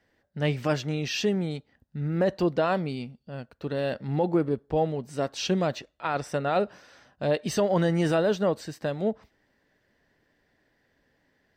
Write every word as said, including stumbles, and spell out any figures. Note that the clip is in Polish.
najważniejszymi metodami, które mogłyby pomóc zatrzymać Arsenal i są one niezależne od systemu,